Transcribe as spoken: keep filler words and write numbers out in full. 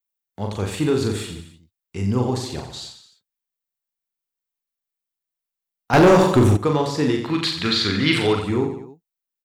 entre philosophie et neurosciences. Alors que vous commencez l'écoute de ce livre audio,